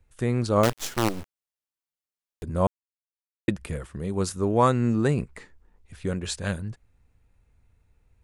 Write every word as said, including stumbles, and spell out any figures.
things are true. But no one did care for me was the one link, if you understand.